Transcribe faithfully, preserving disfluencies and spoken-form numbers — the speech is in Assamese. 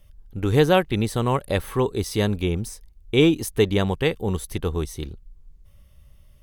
দুহেজাৰ তিনি চনৰ এফ্ৰো-এছিয়ান গেমছ এই ষ্টেডিয়ামতে অনুষ্ঠিত হৈছিল।